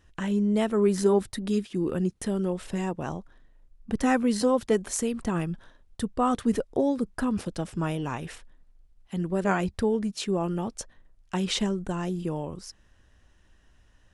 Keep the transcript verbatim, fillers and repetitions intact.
I never resolved to give you an eternal farewell, but I resolved at the same time to part with all the comfort of my life, and whether I told it you or not, I shall die yours.